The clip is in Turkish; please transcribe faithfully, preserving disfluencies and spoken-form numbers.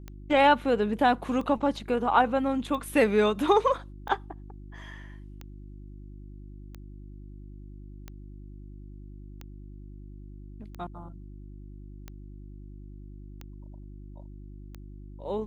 Şey yapıyordu, bir tane kuru kafa çıkıyordu. Ay ben onu çok seviyordum. Aa, o